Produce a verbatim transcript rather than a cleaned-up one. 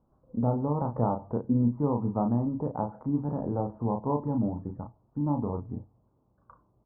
Da allora Kat iniziò vivamente a scrivere la sua propria musica, fino ad oggi.